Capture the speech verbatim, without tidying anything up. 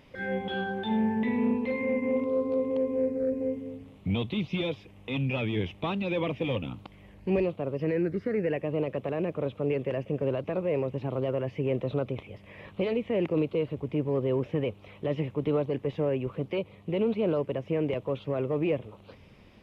Noticias en Radio España de Barcelona. Buenas tardes. En el noticiario de la cadena catalana correspondiente a las cinco de la tarde hemos desarrollado las siguientes noticias. Finaliza el Comité Ejecutivo de U C D. Las ejecutivas del P S O E y U G T denuncian la operación de acoso al gobierno.